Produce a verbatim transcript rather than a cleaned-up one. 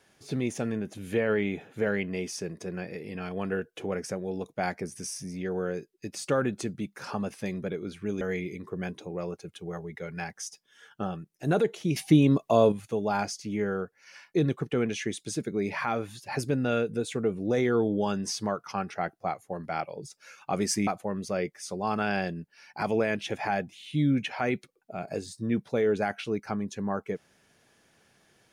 To me, something that's very, very nascent. And, I, you know, I wonder to what extent we'll look back as this year where it started to become a thing, but it was really very incremental relative to where we go next. Um, another key theme of the last year in the crypto industry specifically have has been the the sort of layer one smart contract platform battles. Obviously, platforms like Solana and Avalanche have had huge hype uh, as new players actually coming to market.